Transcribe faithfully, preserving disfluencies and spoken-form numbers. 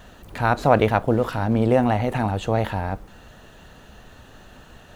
ครับสวัสดีครับคุณลูกค้ามีเรื่องอะไรให้ทางเราช่วยครับ